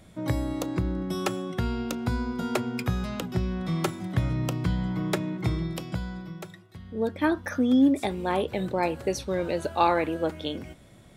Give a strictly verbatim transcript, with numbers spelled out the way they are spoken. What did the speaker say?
Look how clean and light and bright this room is already looking.